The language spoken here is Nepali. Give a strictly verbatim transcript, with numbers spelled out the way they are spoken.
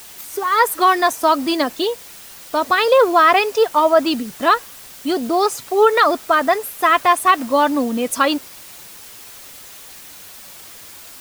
विश्वास गर्न सक्दिन कि तपाईँले वारेन्टी अवधिभित्र यो दोषपूर्ण उत्पादन साटासाट गर्नुहुने छैन।